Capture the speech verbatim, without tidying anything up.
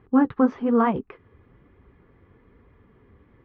What was he like?